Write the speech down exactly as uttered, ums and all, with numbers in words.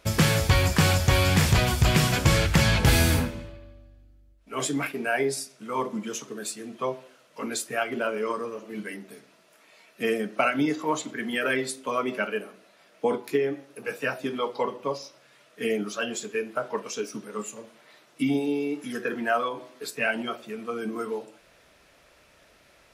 No os imagináis lo orgulloso que me siento con este Águila de Oro dos mil veinte. Eh, para mí es como si premiarais toda mi carrera, porque empecé haciendo cortos en los años setenta, cortos en Super ocho, y, y he terminado este año haciendo de nuevo